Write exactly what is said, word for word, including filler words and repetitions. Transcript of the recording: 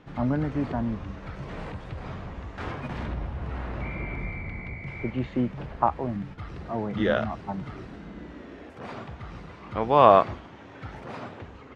I'm gonna do Danny. Did you see Catlin? Oh wait, yeah. Not Danny. Oh what?